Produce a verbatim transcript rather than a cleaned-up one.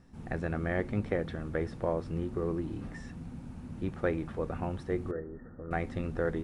as an American catcher in baseball's Negro Leagues. He played for the Homestead Grays from nineteen thirty